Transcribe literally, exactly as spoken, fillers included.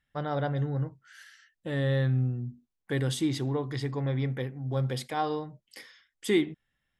semana habrá menú, ¿no? Em, pero sí, seguro que se come bien, pe- buen pescado. Sí,